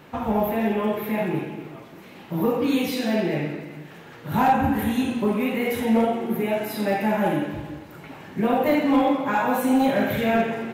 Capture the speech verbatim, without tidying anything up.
Comment faire une langue fermée, repliée sur elle-même, rabougrie au lieu d'être une langue ouverte sur la Caraïbe. L'entêtement à enseigner un créole